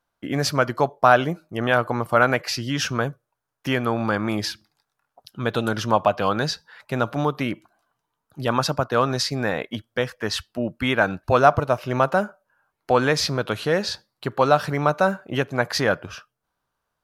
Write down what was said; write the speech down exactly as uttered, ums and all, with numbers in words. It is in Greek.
είναι σημαντικό πάλι για μια ακόμα φορά να εξηγήσουμε τι εννοούμε εμείς με τον ορισμό απατεώνες και να πούμε ότι για μας απατεώνες είναι οι παίχτες που πήραν πολλά πρωταθλήματα, πολλές συμμετοχές και πολλά χρήματα για την αξία τους.